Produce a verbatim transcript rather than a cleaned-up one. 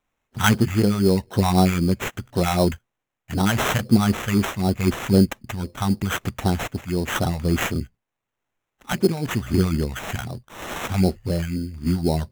I could hear your cry amidst the crowd, and I set my face like a flint to accomplish the task of your salvation. I could also hear your shouts, some of when you are